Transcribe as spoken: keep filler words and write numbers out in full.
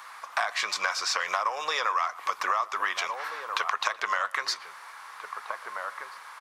actions necessary, not only in Iraq, but throughout the region, to protect Americans, to protect Americans